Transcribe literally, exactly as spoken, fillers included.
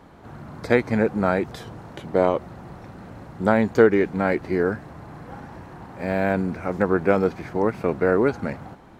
taken at night. It's about nine thirty at night here, and I've never done this before, so bear with me.